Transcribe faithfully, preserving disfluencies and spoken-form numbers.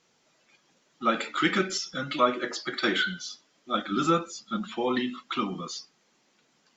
Like crickets and like expectations, like lizards and four-leaf clovers.